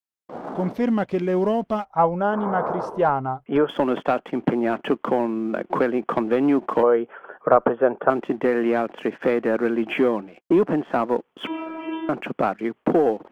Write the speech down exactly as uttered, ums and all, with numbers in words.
Conferma che l'Europa ha un'anima cristiana. Io sono stato impegnato con quelli convegni con i rappresentanti delle altre fedi e religioni. Io pensavo, Santo Padre può